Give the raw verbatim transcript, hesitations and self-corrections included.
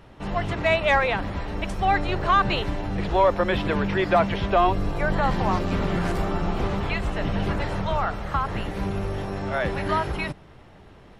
Fortune Bay area. Explorer, do you copy? Explorer, permission to retrieve Doctor Stone? Your go, Guam. Houston, this is Explorer. Copy. All right. We've lost Houston.